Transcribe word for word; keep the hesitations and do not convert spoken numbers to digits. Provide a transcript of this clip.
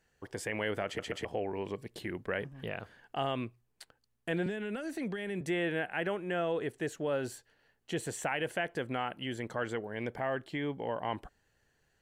work the same way without changing the whole rules of the cube, right? Mm-hmm. Yeah. Um, and then another thing Brandon did, and I don't know if this was just a side effect of not using cards that were in the powered cube or on